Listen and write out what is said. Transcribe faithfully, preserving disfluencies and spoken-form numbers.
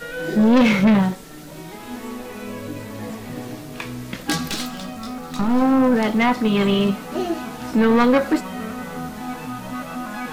Yeah. Oh, that nappy, Annie. It's no longer for